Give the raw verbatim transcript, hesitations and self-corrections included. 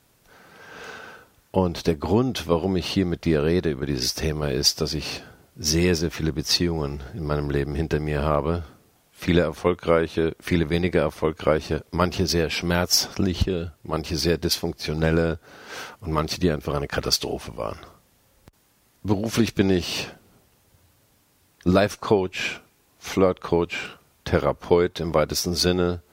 Und der Grund, warum ich hier mit dir rede über dieses Thema, ist, dass ich sehr, sehr viele Beziehungen in meinem Leben hinter mir habe. Viele erfolgreiche, viele weniger erfolgreiche, manche sehr schmerzliche, manche sehr dysfunktionelle und manche, die einfach eine Katastrophe waren. Beruflich bin ich Life Coach, Flirt Coach, Therapeut im weitesten Sinne,